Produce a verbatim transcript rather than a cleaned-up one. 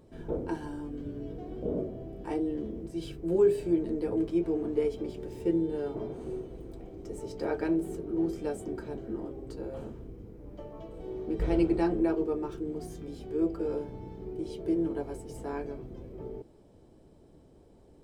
ähm, ein sich wohlfühlen in der Umgebung, in der ich mich befinde, dass ich da ganz loslassen kann und äh, mir keine Gedanken darüber machen muss, wie ich wirke, wie ich bin oder was ich sage.